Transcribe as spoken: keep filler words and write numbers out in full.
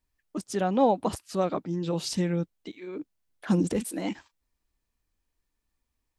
こちらのバスツアーが便乗しているっていう感じですね。